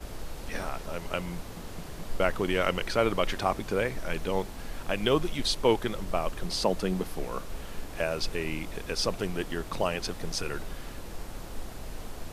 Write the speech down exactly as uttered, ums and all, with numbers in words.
Yeah, I'm, I'm back with you. I'm excited about your topic today. I don't. I know that you've spoken about consulting before as a as something that your clients have considered.